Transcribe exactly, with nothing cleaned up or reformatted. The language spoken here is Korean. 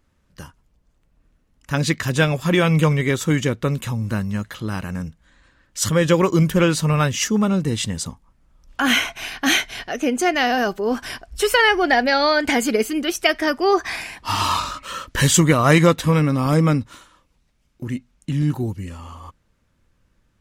당시 가장 화려한 경력의 소유자였던 경단녀 클라라는 사회적으로 은퇴를 선언한 슈만을 대신해서 아, 아, 괜찮아요, 여보. 출산하고 나면 다시 레슨도 시작하고. 아, 뱃속에 아이가 태어나면 아이만 우리 일곱이야.